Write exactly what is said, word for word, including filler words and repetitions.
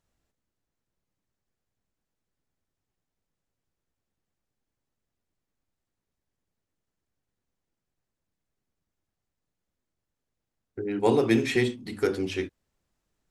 E, valla benim şey dikkatimi çekti.